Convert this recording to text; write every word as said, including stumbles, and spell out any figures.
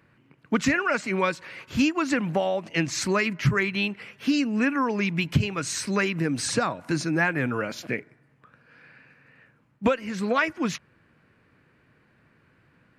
What's interesting was he was involved in slave trading. He literally became a slave himself. Isn't that interesting? But his life was